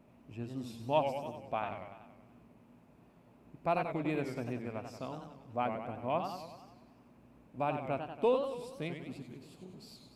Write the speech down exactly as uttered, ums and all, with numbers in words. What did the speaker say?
Jesus mostra o Pai. E para acolher essa revelação, vale para nós, vale para todos os tempos e pessoas.